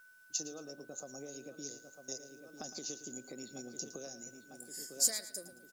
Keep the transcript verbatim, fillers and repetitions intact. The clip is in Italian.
succedeva all'epoca fa magari capire anche certi meccanismi contemporanei. Certo,